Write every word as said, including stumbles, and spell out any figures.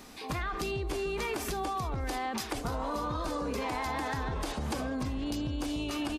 Happy birthday, Sorab. Oh yeah.